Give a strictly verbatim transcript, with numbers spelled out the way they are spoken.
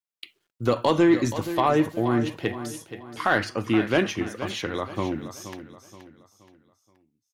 The other is The Five Orange Pips, part of the adventures of Sherlock Holmes.